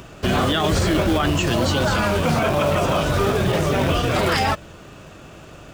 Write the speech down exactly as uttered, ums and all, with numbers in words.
要是不安全性相关。